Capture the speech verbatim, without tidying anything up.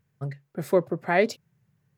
before proprietary